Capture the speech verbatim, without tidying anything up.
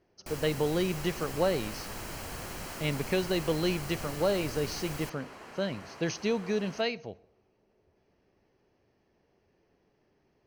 but they believe different ways. And because they believe different ways, they see different things. They're still good and faithful.